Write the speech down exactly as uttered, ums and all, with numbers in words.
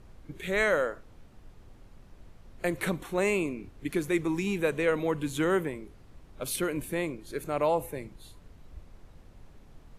compare and complain because they believe that they are more deserving of certain things, if not all things.